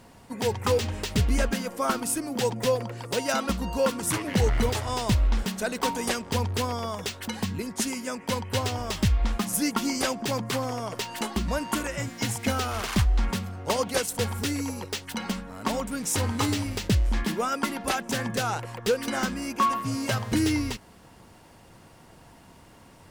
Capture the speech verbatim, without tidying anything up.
Walk home, baby I be your farm, me see me walk home. Oh yeah, me could go, me see me walk home. Uh, Charlie got the young kwan kwan, Lynchy young kwan kwan, Ziggy young kwan kwan, Monterey and Iska. All girls for free, and all drinks on me. You want me the bartender, don't know me get the V I P.